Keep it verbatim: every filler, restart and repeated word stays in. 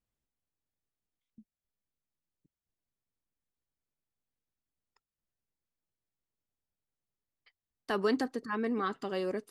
طب وانت بتتعامل مع التغيرات